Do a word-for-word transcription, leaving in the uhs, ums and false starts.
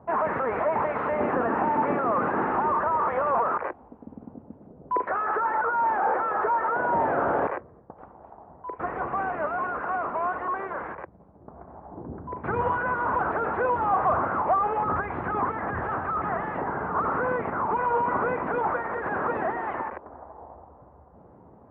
Infantry, A P Cs, and attack heroes. How copy, over. Contact left! Contact left! Take a fire, eleven o'clock, four hundred meters. two one Alpha, two two Alpha. one oh one Peak, two Victor just took a hit. Repeat, one oh one Peak, two Victor has been hit.